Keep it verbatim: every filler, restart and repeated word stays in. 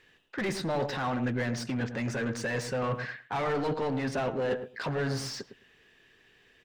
pretty small town in the grand scheme of things, I would say. So our local news outlet covers